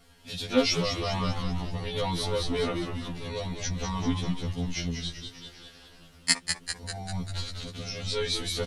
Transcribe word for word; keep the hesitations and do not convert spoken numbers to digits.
Видите, да, что она поменялась размером, немного почему-то она вытянутая получилась. Вот, тут уже в зависимости от